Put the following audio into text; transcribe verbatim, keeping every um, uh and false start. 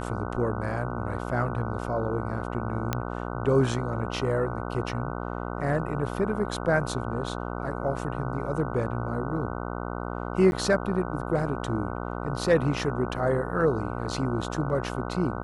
for the poor man when I found him the following afternoon, dozing on a chair in the kitchen, and in a fit of expansiveness I offered him the other bed in my room. He accepted it with gratitude, and said he should retire early, as he was too much fatigued